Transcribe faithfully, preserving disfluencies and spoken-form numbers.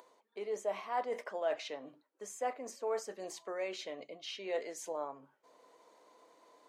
It is a hadith collection, the second source of inspiration in Shia Islam.